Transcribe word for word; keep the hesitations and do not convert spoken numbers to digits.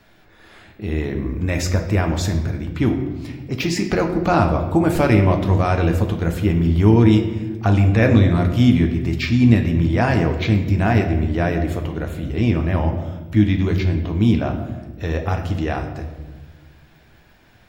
E ne scattiamo sempre di più e ci si preoccupava come faremo a trovare le fotografie migliori all'interno di un archivio di decine di migliaia o centinaia di migliaia di fotografie. Io ne ho più di duecentomila eh, archiviate.